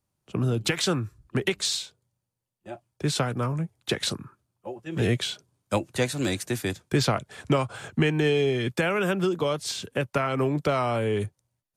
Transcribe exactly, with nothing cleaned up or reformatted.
som hedder Jackson med X. Ja. Det er sejt navn, ikke? Jackson. Oh, det er med, med X. Jo, Jackson med X, det er fedt. Det er sejt. Nå, men øh, Darren, han ved godt, at der er nogen, der, øh,